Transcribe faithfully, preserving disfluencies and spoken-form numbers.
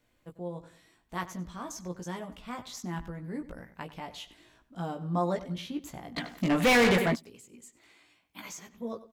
Like, well, that's impossible because I don't catch snapper and grouper. I catch uh, mullet and sheep's head, you know, very different species. And I said, well,